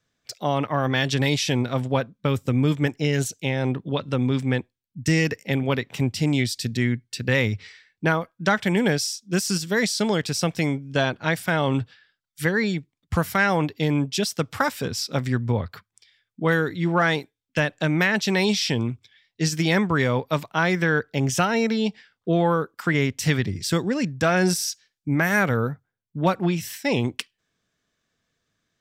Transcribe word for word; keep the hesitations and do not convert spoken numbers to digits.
on our imagination of what both the movement is and what the movement did and what it continues to do today. Now, Doctor Nunes, this is very similar to something that I found very profound in just the preface of your book, where you write that imagination is the embryo of either anxiety or creativity. So it really does matter what we think